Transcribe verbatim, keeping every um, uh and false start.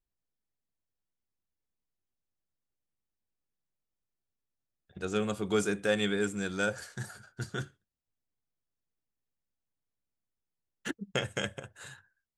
انتظرونا في الجزء الثاني بإذن الله.